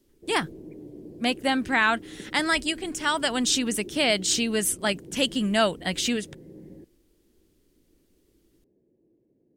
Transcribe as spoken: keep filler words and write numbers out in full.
Yeah. Make them proud. And, like, you can tell that when she was a kid, she was, like, taking note. Like, she was